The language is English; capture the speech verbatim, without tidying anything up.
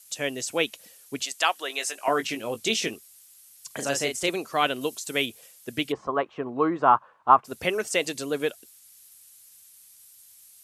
turn this week, which is doubling as an Origin audition. As I said, Stephen Crichton looks to be the biggest selection loser after the Penrith Centre delivered